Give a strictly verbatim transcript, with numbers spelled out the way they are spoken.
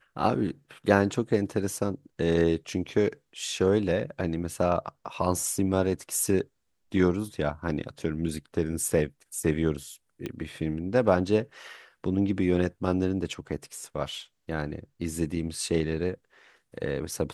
Abi yani çok enteresan. Ee, çünkü şöyle hani mesela Hans Zimmer etkisi diyoruz ya, hani atıyorum müziklerini sev, seviyoruz bir bir filminde. Bence bunun gibi yönetmenlerin de çok etkisi var. Yani izlediğimiz şeyleri, e, mesela